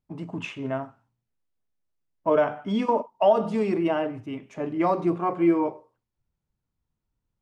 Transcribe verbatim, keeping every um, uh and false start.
di cucina. Ora, io odio i reality, cioè li odio proprio